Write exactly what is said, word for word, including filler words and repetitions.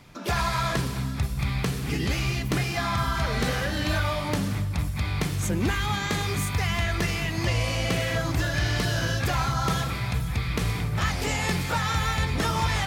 God, you leave me all alone. So now I'm standing in the dark. I can't find no